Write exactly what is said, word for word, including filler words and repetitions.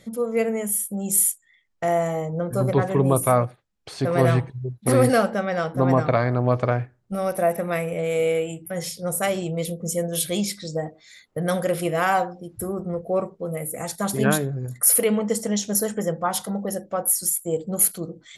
Não estou a ver nesse, nisso. Ah, não Eu estou a não ver estou nada nisso. formatado Também não. psicologicamente para Também isso. não, também não, Não também me não. atrai, não me atrai. Não atrai também. É, e, mas não sei, e mesmo conhecendo os riscos da, da não gravidade e tudo no corpo, né? Acho que nós temos Yeah, yeah, yeah. que sofrer muitas transformações. Por exemplo, acho que é uma coisa que pode suceder no futuro